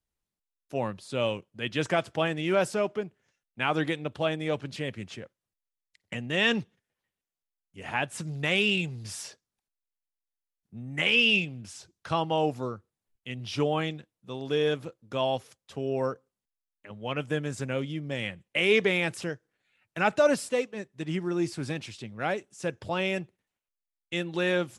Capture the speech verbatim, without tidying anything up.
for them. So they just got to play in the U S Open. Now they're getting to play in the Open Championship. And then you had some names, names come over and join the Live Golf Tour. And one of them is an O U man, Abe Ancer. And I thought a statement that he released was interesting, right? Said playing in Live